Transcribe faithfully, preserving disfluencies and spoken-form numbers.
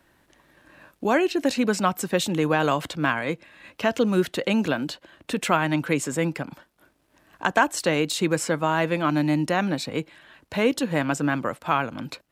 Worried that he was not sufficiently well off to marry, Kettle moved to England to try and increase his income. At that stage, he was surviving on an indemnity paid to him as a Member of Parliament,